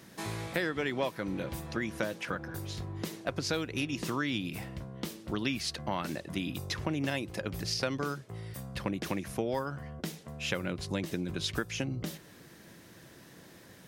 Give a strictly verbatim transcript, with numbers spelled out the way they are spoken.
Hey everybody, welcome to Three Fat Truckers, episode eighty-three, released on the twenty-ninth of December, twenty twenty-four. Show notes linked in the description.